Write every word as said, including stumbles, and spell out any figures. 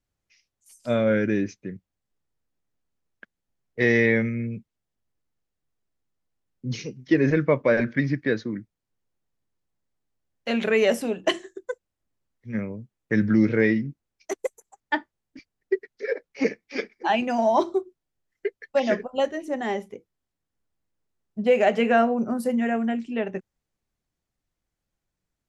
A ver, este. Em, ¿quién es el papá del príncipe azul? El rey azul. No, el Blu-ray. Ay, no. Bueno, ponle atención a este. Llega, llega un, un señor a un alquiler de